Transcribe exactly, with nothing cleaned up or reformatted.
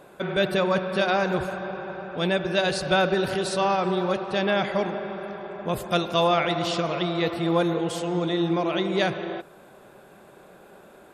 المحبة والتآلف ونبذ أسباب الخصام والتناحر وفق القواعد الشرعية والأصول المرعية.